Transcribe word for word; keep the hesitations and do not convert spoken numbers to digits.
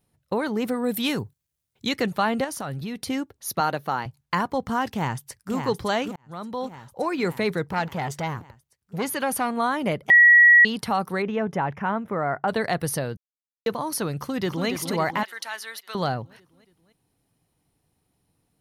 or leave a review. You can find us on YouTube, Spotify, Apple Podcasts, Google Play, Rumble, or your favorite podcast app. Visit us online at e talk radio dot com for our other episodes. We have also included links to our advertisers below.